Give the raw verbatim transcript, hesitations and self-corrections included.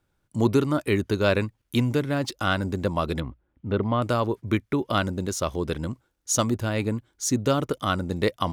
മുതിർന്ന എഴുത്തുകാരൻ ഇന്ദർ രാജ് ആനന്ദിന്റെ മകനും നിർമ്മാതാവ് ബിട്ടു ആനന്ദിന്റെ സഹോദരനും സംവിധായകൻ സിദ്ധാർത്ഥ് ആനന്ദിന്റെ അമ്മ